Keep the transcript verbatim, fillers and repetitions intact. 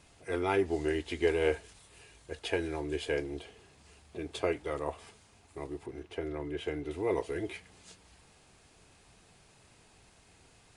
enable me to get a, a tenon on this end, then take that off, and I'll be putting a tenon on this end as well, I think.